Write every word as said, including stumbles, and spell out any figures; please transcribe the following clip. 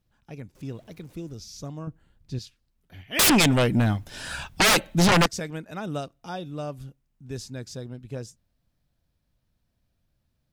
I can feel it. I can feel the summer just hanging right now. All right, this is our next segment, and I love I love this next segment because